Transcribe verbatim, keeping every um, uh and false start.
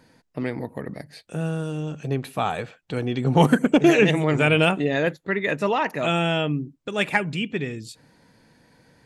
How many more quarterbacks? Uh, I named five. Do I need to go more? Yeah, is that enough? Yeah, that's pretty good. It's a lot, though. Um, but like how deep it is.